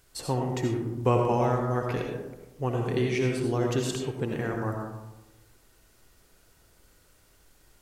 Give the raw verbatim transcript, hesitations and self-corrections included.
It's home to Babar Market, one of Asia's largest open-air markets.